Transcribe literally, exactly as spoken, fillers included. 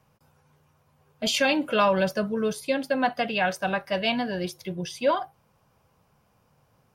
Això inclou les devolucions de materials de la cadena de distribució